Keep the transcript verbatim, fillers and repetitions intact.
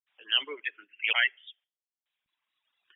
a number of different field types.